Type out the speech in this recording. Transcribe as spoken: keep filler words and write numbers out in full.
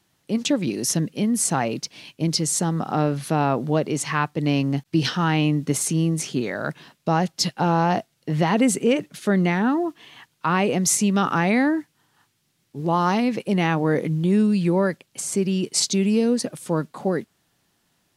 interview, some insight into some of uh, what is happening behind the scenes here. But uh, that is it for now. I am Seema Iyer, live in our New York City studios for Court